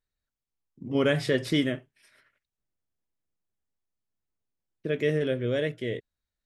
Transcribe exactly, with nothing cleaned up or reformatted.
Muralla China. Creo que es de los lugares que